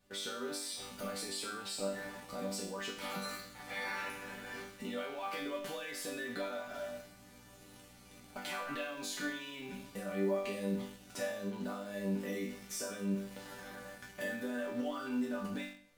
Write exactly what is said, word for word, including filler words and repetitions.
service, and I say service, uh, I don't say worship. You know, I walk into a place and they've got a, a countdown screen. You know, you walk in, ten, nine, eight, seven, and then at one, you know, the